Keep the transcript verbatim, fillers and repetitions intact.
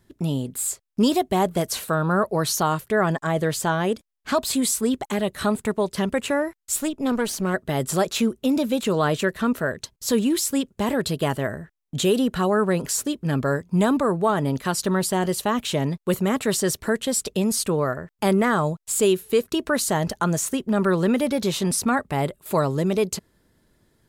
needs. Need a bed that's firmer or softer on either side? Helps you sleep at a comfortable temperature? Sleep Number Smart Beds let you individualize your comfort, so you sleep better together. J D Power ranks Sleep Number number one in customer satisfaction with mattresses purchased in-store. And now, save fifty percent on the Sleep Number Limited Edition Smart Bed for a limited time.